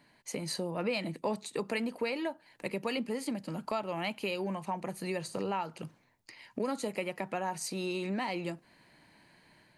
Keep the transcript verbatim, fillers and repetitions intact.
senso, va bene, o, o prendi quello, perché poi le imprese si mettono d'accordo, non è che uno fa un prezzo diverso dall'altro. Uno cerca di accaparrarsi il meglio.